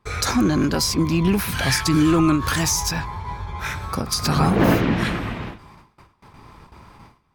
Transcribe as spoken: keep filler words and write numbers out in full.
Tonnen, dass ihm die Luft aus den Lungen presste. Kurz darauf